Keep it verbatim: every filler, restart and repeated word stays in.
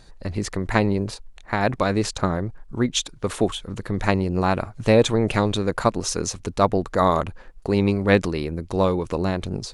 and his companions had, by this time, reached the foot of the companion ladder, there to encounter the cutlasses of the doubled guard, gleaming redly in the glow of the lanterns.